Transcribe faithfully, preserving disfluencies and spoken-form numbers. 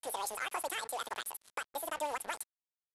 considerations are closely tied to ethical practices, but this is about doing what's right.